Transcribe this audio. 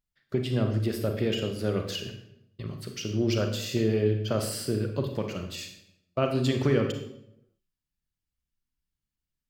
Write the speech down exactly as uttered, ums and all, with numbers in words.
Godzina dwudziesta pierwsza zero trzy. Nie ma co przedłużać. Czas odpocząć. Bardzo dziękuję.